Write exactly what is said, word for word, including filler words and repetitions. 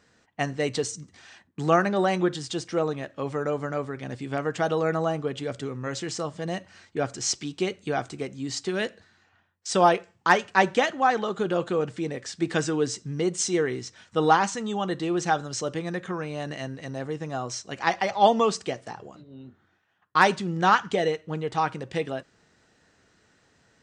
And they just, learning a language is just drilling it over and over and over again. If you've ever tried to learn a language, you have to immerse yourself in it. You have to speak it. You have to get used to it. So I, I, I get why Loco Doco and Phoenix, because it was mid-series. The last thing you want to do is have them slipping into Korean and, and everything else. Like, I, I almost get that one. Mm-hmm. I do not get it when you're talking to Piglet.